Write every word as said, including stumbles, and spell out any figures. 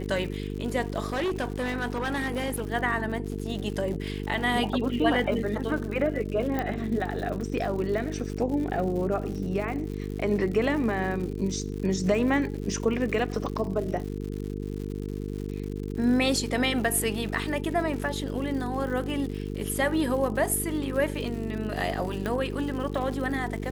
طيب انت هتتاخري، طب تمام، طب انا هجهز الغدا على ما انت تيجي، طيب انا لا هجيب بصي، الولد ما- من بنسبة الحضانه. كبيرة الرجالة لا لا بصي، او اللي انا شفتهم او رأيي يعني ان الرجالة ما مش مش دايما، مش كل الرجالة بتتقبل ده. ماشي تمام، بس يبقى احنا كده ما ينفعش نقول ان هو الراجل السوي هو بس اللي يوافق ان او اللي هو يقول لمراته اقعدي وانا هتكفل